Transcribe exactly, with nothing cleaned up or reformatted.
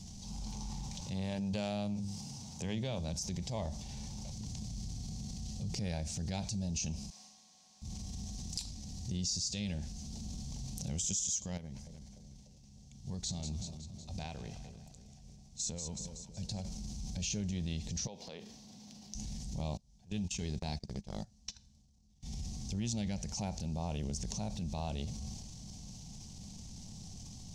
And um, there you go, that's the guitar. Okay, I forgot to mention the sustainer that I was just describing works on a battery. So I talked, I showed you the control plate. Well, I didn't show you the back of the guitar. The reason I got the Clapton body was the Clapton body